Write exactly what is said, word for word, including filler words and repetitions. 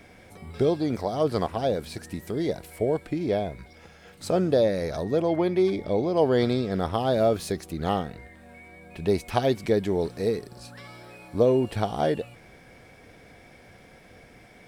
Building clouds and a high of sixty-three at four p m Sunday, a little windy, a little rainy, and a high of sixty-nine. Today's tide schedule is low tide